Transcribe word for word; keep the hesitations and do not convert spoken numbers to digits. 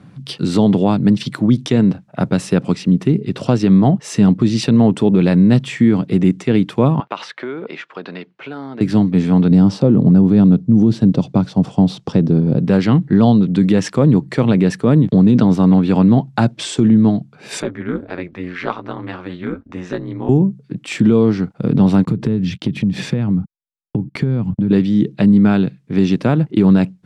endroits, magnifiques week-ends à passer à proximité. Et troisièmement, c'est un positionnement autour de la nature et des territoires parce que, et je pourrais donner plein d'exemples, mais je vais en donner un seul, on a ouvert notre nouveau Center Parcs en France près de, d'Agen, Landes de Gascogne, au cœur de la Gascogne. On est dans un environnement absolument fabuleux avec des jardins merveilleux, des animaux. Tu loges dans un cottage qui est une ferme au cœur de la vie animale végétale et on a